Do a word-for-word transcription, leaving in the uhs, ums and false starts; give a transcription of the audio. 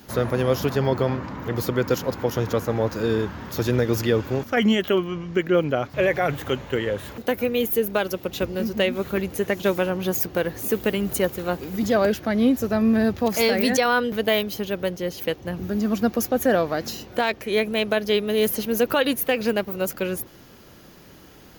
Ponieważ ludzie mogą jakby sobie też odpocząć czasem od y, codziennego zgiełku. Fajnie to wygląda, elegancko to jest. Takie miejsce jest bardzo potrzebne tutaj w okolicy, także uważam, że super, super inicjatywa. Widziała już Pani, co tam powstaje? E, widziałam, wydaje mi się, że będzie świetne. Będzie można pospacerować. Tak, jak najbardziej. My jesteśmy z okolic, także na pewno skorzystamy.